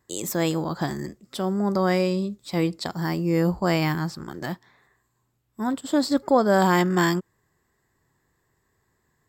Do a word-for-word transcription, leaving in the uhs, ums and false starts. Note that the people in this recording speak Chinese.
所以我可能周末都会去找他约会啊什么的，然后就算是过得还蛮